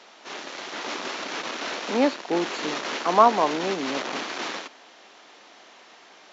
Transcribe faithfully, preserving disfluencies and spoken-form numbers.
мне скучно а мама мне нету